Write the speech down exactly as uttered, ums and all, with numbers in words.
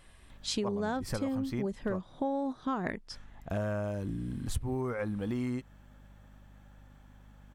She loved him with her whole heart. الأسبوع المليء